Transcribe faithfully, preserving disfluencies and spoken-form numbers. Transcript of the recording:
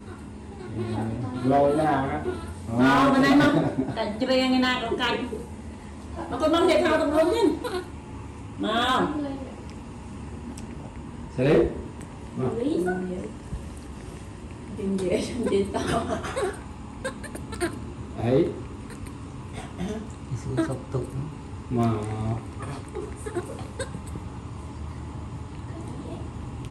lôi ra nào đó ờ bên đây không cạnh chia nghe nào còn cạnh mà con mong thể thao tầm luôn chứ mà sẽ đấy tiền dễ xong chị tao ấy sự sọc tục mà